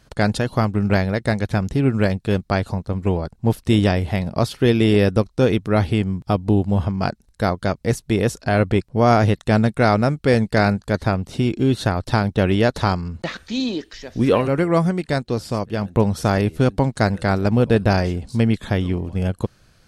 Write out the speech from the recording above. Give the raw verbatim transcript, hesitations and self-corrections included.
การใช้ความรุนแรงและการกระทำที่รุนแรงเกินไปของตำรวจมุฟตีใหญ่แห่งออสเตรเลียดรอิบราฮิมอับูมูฮัมหมัดกล่าวกับ เอส บี เอส Arabic ว่าเหตุการณ์ดังกล่าวนั้นเป็นการกระทำที่อื้อฉาวทางจริยธรรมเราเรียกร้องให้มีการตรวจสอบอย่างโปร่งใสเพื่อป้องกันการละเมิดใดๆไม่มีใครอยู่เหนือกฎ